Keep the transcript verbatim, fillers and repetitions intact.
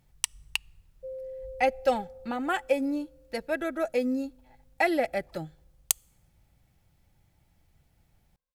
Etɔ̃, mama enyi, teƒeɖoɖo enyi, ele etɔ̃.